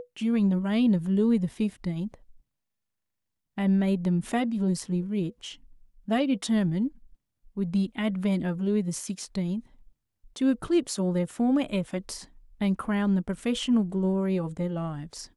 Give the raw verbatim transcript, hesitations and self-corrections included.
during the reign of Louis the fifteenth and made them fabulously rich, they determined, with the advent of Louis the sixteenth, to eclipse all their former efforts and crown the professional glory of their lives.